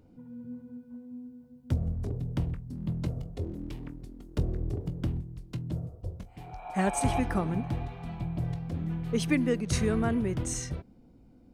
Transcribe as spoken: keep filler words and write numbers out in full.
Herzlich willkommen. Ich bin Birgit Schürmann mit